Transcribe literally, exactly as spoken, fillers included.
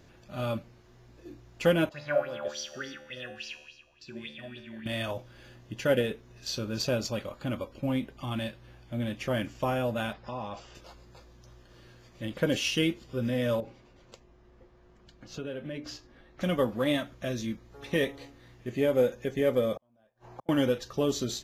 Um, try not to have like a straight edge to the end of your nail. You try to, so this has like a kind of a point on it. I'm going to try and file that off and kind of shape the nail so that it makes kind of a ramp as you pick. If you have a if you have a corner that's closest